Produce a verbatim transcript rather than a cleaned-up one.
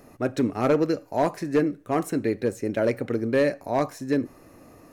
மற்றும் அறுபது oxygen concentrators என்று அழைக்கப்படுகின்ற ஆக்சிஜன்